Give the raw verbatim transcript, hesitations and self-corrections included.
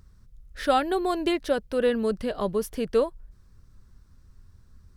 স্বর্ণ মন্দির চত্বরের মধ্যে অবস্থিত